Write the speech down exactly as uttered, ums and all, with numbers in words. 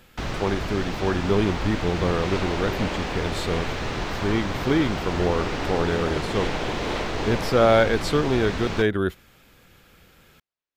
twenty, thirty, forty million people that are living in refugee camps, so fleeing, fleeing from war torn areas. So it's uh, it's certainly a good day to reflect.